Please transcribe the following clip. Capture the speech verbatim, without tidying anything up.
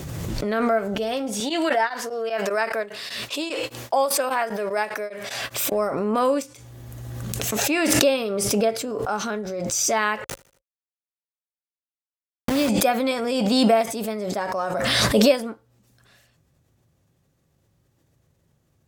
number of games, he would absolutely have the record. He also has the record for most, for fewest games to get to one hundred sacks. He's definitely the best defensive tackle ever. Like, he has